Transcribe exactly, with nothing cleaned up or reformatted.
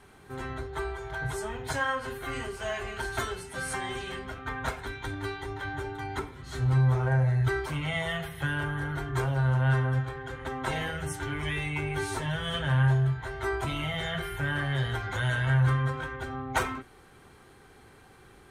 Sometimes it feels like it's just the same. So I can't find my inspiration. I can't find my